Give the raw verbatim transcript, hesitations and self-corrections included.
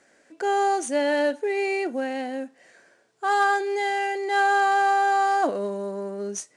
Everywhere on their nose.